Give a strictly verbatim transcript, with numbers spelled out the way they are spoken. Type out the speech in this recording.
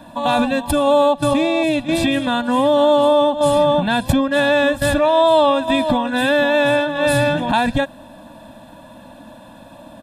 قبل تو هیچی منو نتونست راضی کنه. هر